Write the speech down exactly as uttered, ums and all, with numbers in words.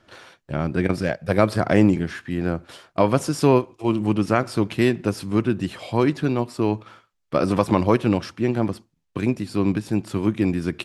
Ja, da gab es ja, da gab's ja einige Spiele. Aber was ist so, wo, wo du sagst, so, okay, das würde dich heute noch so, also was man heute noch spielen kann, was bringt dich so ein bisschen zurück in diese